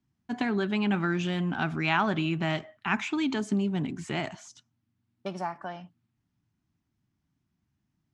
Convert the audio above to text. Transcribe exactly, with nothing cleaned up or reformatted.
that they're living in a version of reality that actually doesn't even exist. Exactly.